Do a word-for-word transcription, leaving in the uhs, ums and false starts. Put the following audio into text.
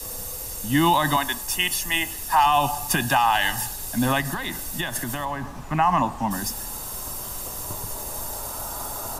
You are going to teach me how to dive. And they're like, great, yes, because they're always phenomenal swimmers.